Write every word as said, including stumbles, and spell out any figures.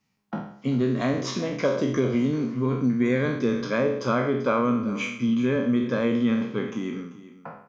In den einzelnen Kategorien wurden während der drei Tage dauernden Spiele Medaillen vergeben.